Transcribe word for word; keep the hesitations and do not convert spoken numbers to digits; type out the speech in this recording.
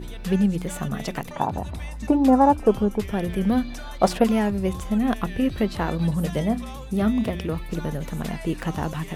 විනිවිද සමාජ කතිකාව. ඉතින් මෙවරත් සුපුරුදු පරිදිම ඔස්ට්‍රේලියාවේ වෙස්සෙන අපේ ප්‍රජාව මුහුණ දෙන යම් ගැටලුවක් පිළිබඳව තමයි අපි කතා බහ